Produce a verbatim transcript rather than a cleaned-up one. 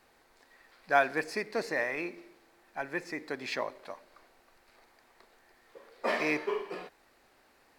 dal versetto sei al versetto diciotto. E